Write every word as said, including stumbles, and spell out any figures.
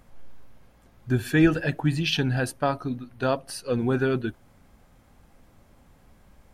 The failed acquisition has sparked doubts on whether the